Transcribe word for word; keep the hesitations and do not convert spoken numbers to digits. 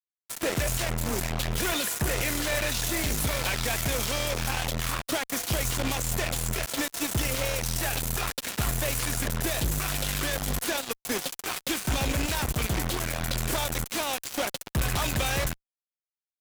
stick, with drill stick in Medellin. I got the hood hot, crackers tracing my steps. Snitches get headshots, faces of death. Banned from television, this my monopoly. Private contract, I'm buying